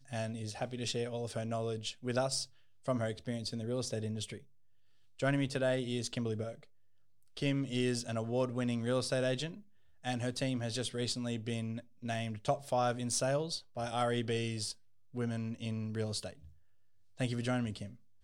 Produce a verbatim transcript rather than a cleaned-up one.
and is happy to share all of her knowledge with us from her experience in the real estate industry. Joining me today is Kimberly Berg. Kim is an award-winning real estate agent, and her team has just recently been named top five in sales by R E B's Women in Real Estate. Thank you for joining me, Kim.